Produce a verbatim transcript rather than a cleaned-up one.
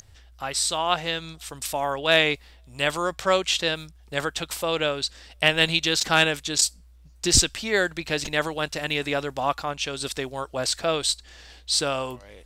I saw him from far away, never approached him, never took photos, and then he just kind of just disappeared because he never went to any of the other BotCon shows if they weren't West Coast. So right.